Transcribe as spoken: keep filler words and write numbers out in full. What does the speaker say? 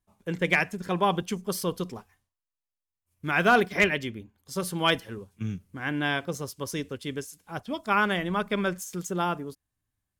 انت قاعد تدخل باب تشوف قصه وتطلع. مع ذلك حيل عجيبين، قصصهم وايد حلوه م. مع انها قصص بسيطه وشي، بس اتوقع انا يعني ما كملت السلسله هذه